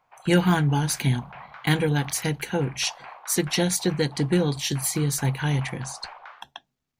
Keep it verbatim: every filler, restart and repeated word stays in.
Johan Boskamp, Anderlecht's head coach, suggested that De Bilde should see a psychiatrist.